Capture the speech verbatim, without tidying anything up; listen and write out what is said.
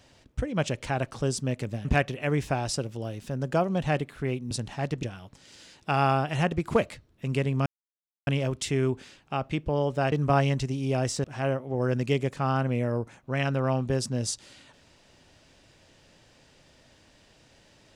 pretty much a cataclysmic event, impacted every facet of life. And the government had to create and had to be agile. Uh, it had to be quick in getting money. money out to uh, people that didn't buy into the E I system, had, or were in the gig economy or ran their own business.